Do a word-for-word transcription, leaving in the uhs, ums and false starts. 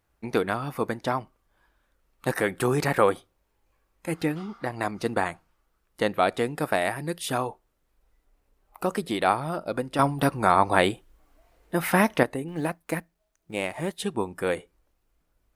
tụi nó vào bên trong. Nó gần chui ra rồi. Cái trứng đang nằm trên bàn. Trên vỏ trứng có vẻ nứt sâu. Có cái gì đó ở bên trong đang ngọ nguậy. Nó phát ra tiếng lách cách, nghe hết sức buồn cười.